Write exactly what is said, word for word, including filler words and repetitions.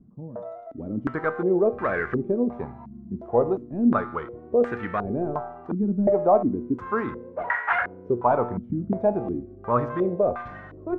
Cord. Why don't you pick up the new Rough Rider from Kennelkin? It's cordless and lightweight. Plus, if you buy now, you'll get a bag of doggy biscuits free. So Fido can chew contentedly while he's being buffed.